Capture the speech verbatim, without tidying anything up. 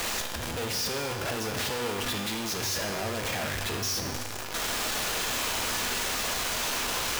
They serve as a foil to Jesus and other characters.